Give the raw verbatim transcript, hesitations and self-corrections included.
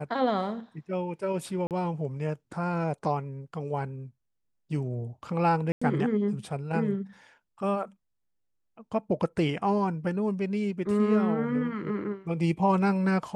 อ้าวเหรอเจ้าเจ้าชิวาว่าของผมเนี่ยถ้าตอนกลางวันอยู่ข้างล่างด้วยกันเนี่ยอืมอืมอยู่ชั้นล่างอืมก็ก็ปกติอ้อนไปนู่นไปนี่ไปอืเที่ยวหรือมอืมอืมบางทีพ่อนั่งหน้าคอม